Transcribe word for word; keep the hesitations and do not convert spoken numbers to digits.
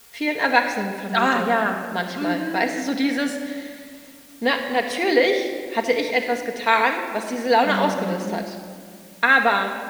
vielen Erwachsenenvermietung. Ah, ja. Manchmal. Mhm. Weißt du, so dieses, na, natürlich hatte ich etwas getan, was diese Laune mhm. ausgelöst hat. Aber